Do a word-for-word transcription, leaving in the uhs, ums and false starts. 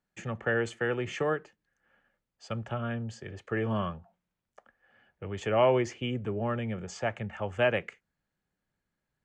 devotional prayer is fairly short. Sometimes it is pretty long. But we should always heed the warning of the second Helvetic